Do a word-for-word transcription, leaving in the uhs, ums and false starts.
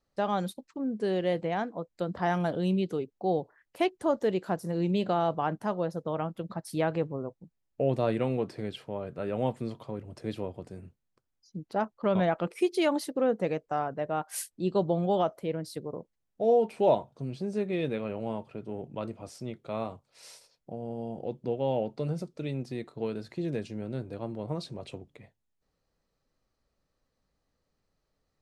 등장하는 소품들에 대한 어떤 다양한 의미도 있고 캐릭터들이 가지는 의미가 많다고 해서 너랑 좀 같이 이야기해 보려고. 어, 나 이런 거 되게 좋아해. 나 영화 분석하고 이런 거 되게 좋아하거든. 진짜? 어, 그러면 약간 퀴즈 형식으로 해도 되겠다. 내가 이거 뭔 거 같아 이런 식으로. 어, 좋아. 그럼 신세계 내가 영화 그래도 많이 봤으니까, 어, 어, 너가 어떤 해석들인지 그거에 대해서 퀴즈 내주면은 내가 한번 하나씩 맞춰볼게.